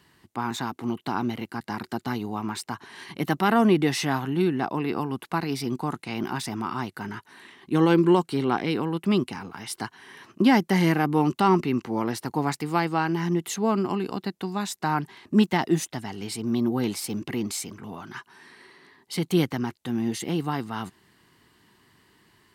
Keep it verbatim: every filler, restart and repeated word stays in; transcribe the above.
Eurooppaan saapunutta Amerikatarta tajuamasta, että paroni de Charlyllä oli ollut Pariisin korkein asema aikana, jolloin Blockilla ei ollut minkäänlaista, ja että herra Bontampin puolesta kovasti vaivaa nähnyt Swan oli otettu vastaan mitä ystävällisimmin Walesin prinssin luona. Se tietämättömyys ei vaivaa